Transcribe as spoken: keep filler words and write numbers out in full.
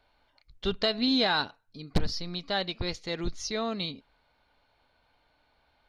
Tuttavia, in prossimità di queste eruzioni